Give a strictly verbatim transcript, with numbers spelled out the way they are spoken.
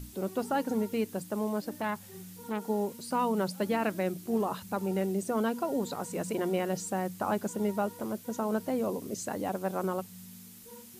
No, tuossa aikaisemmin viittasi, että muun muassa tämä niin kuin saunasta järveen pulahtaminen, niin se on aika uusi asia siinä mielessä, että aikaisemmin välttämättä saunat ei ollut missään järven rannalla.